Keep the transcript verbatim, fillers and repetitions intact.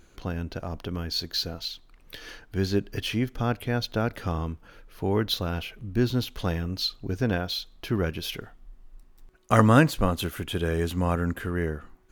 plan to optimize success. Visit achievepodcast.com forward slash business plans with an S to register. Our mind sponsor for today is Modern Career.